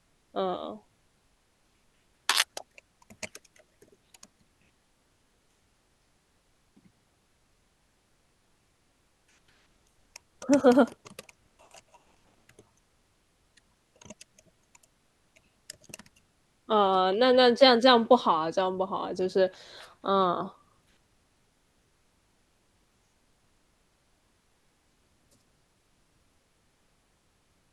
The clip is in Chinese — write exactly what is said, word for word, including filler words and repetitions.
嗯，呃，那那这样这样不好啊，这样不好啊，就是嗯。